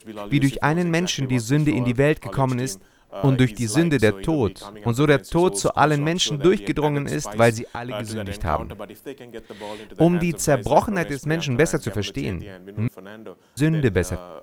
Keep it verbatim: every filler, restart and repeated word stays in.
wie durch einen Menschen die Sünde in die Welt gekommen ist und durch die Sünde der Tod und so der Tod zu allen Menschen durchgedrungen ist, weil sie alle gesündigt haben. Um die Zerbrochenheit des Menschen besser zu verstehen, Sünde besser